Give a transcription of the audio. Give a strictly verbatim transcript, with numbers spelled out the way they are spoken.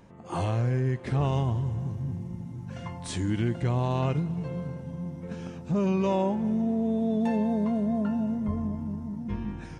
I come to the garden alone.